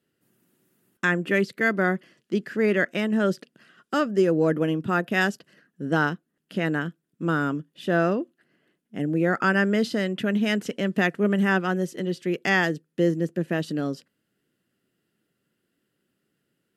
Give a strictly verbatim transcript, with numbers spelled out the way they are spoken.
I'm Joyce Gerber, the creator and host of the award-winning podcast, The Canna Mom Show. And we are on a mission to enhance the impact women have on this industry as business professionals.